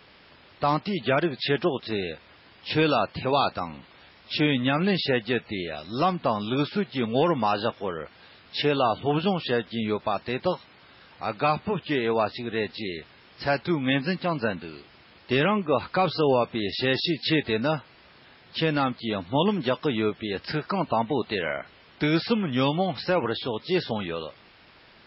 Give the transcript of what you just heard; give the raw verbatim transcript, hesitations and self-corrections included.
当地家里切着子，去了铁瓦当，去娘们些节的，浪当六岁的我儿马家伙儿，去了服装些金有把得到，啊，家不接话这个日子，才都眼睛讲真的，第二个搞是我比学习切的呢，前南的马龙家个有比车刚当不的，都是么牛毛在我的小街上有了。